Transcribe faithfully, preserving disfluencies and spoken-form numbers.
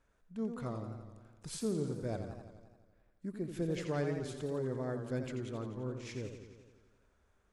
Do come, the sooner the better. You can finish writing the story of our adventures on board ship.